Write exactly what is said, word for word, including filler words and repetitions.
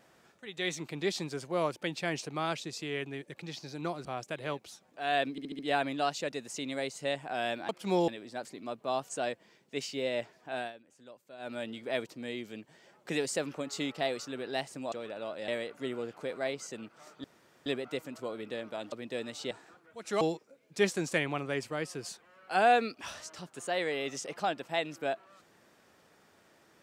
Pretty decent conditions as well. It's been changed to marsh this year and the, the conditions are not as fast. That helps. Um, yeah, I mean, last year I did the senior race here. Um, Optimal. And it was an absolute mud bath. So this year um, it's a lot firmer and you're able to move. And because it was seven point two K, which is a little bit less than what I enjoyed that a lot. Yeah, it really was a quick race and a little bit different to what we've been doing, but I've been doing this year. What's your distance then in one of these races? Um, it's tough to say really. It, just, it kind of depends, but